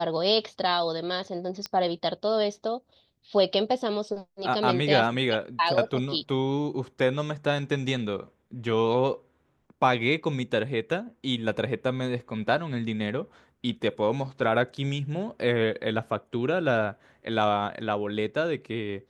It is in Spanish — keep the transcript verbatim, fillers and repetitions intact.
cargo extra o demás. Entonces, para evitar todo esto, fue que empezamos A- únicamente a amiga, hacer amiga, o sea, pagos tú no, aquí. tú, usted no me está entendiendo. Yo pagué con mi tarjeta y la tarjeta me descontaron el dinero y te puedo mostrar aquí mismo eh, eh, la factura, la, la, la boleta de que